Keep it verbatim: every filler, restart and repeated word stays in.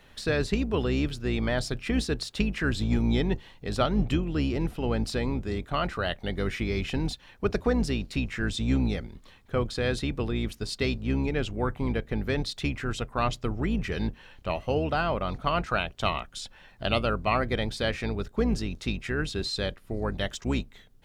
says he believes the Massachusetts Teachers Union is unduly influencing the contract negotiations with the Quincy Teachers Union. Koch says he believes the state union is working to convince teachers across the region to hold out on contract talks. Another bargaining session with Quincy teachers is set for next week.